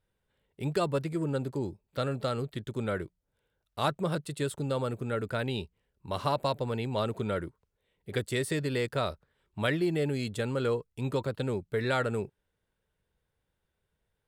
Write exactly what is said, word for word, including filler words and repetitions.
ఇంకా బతికి ఉన్నందుకు తనను తాను తిట్టుకున్నాడు. ఆత్మహత్య చేసుకుందామనుకున్నాడు కాని మహాపాపమని మానుకున్నాడు. ఇక చేసేది లేక మళ్ళీ నేను ఈ జన్మలో ఇంకొకతెను పెళ్ళాడను.